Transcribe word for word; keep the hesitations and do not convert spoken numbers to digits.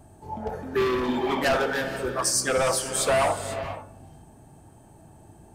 nomeadamente Nossa Senhora da Assunção,